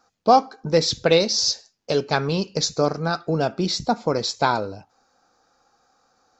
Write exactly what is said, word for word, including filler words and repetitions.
Poc després, el camí es torna una pista forestal.